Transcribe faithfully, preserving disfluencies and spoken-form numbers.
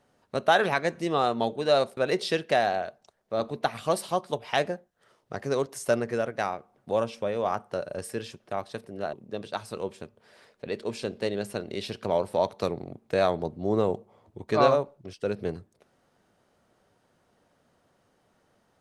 فانت عارف الحاجات دي م- موجوده، فلقيت شركه، فكنت خلاص هطلب حاجه. بعد كده قلت استنى كده ارجع ورا شويه، وقعدت اسيرش وبتاع، واكتشفت ان لا ده مش احسن اوبشن. فلقيت اوبشن تاني مثلا ايه، شركه معروفه اكتر وبتاع ومضمونه و- وكده، اه. واشتريت منها.